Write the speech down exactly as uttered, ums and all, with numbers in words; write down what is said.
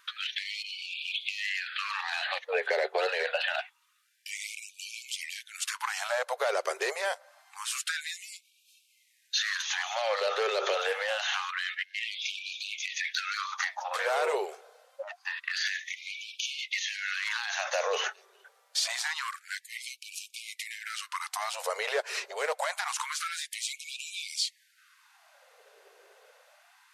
de Caracol a nivel nacional. ¿Usted por ahí en la época de la pandemia? ¿No es usted el mismo? Sí, estuvimos hablando de la pandemia sobre el sector que cubrió. Claro. Ese de Santa Rosa. Sí, señor. Me acuerdo perfectamente. Un abrazo para toda su familia. Y bueno, cuéntanos cómo está la situación.